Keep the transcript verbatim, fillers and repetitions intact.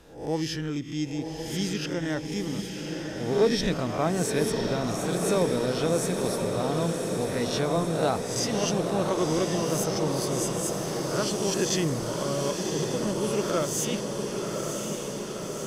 Povišeni lipidi, fizička neaktivnost. Ovogodišnja kampanja Svetskog dana srca obeležava se pod sloganom "Obećavam da". Svi možemo puno toga da uradimo da sačuvamo svoje srce. Zašto to uopšte činimo? Od ukupnog uzroka svih